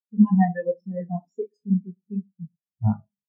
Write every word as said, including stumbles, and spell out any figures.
In my head, I would say about six hundred people. Ah.